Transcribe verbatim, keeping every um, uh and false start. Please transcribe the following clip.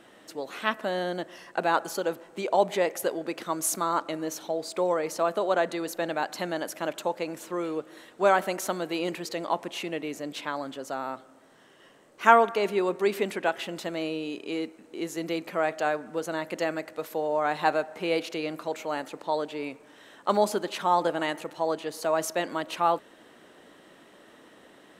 will happen, about the sort of the objects that will become smart in this whole story. So I thought what I'd do is spend about ten minutes kind of talking through where I think some of the interesting opportunities and challenges are. Harold gave you a brief introduction to me. It is indeed correct. I was an academic before. I have a PhD in cultural anthropology. I'm also the child of an anthropologist, so I spent my childhood